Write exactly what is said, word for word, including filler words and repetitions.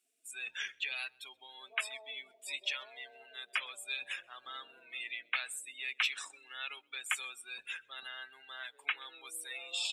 که حتی با آنتی بیوتیک هم میمونه تازه. هممون میریم بسته یکی خونه رو بسازه. من هنو محکومم واسه این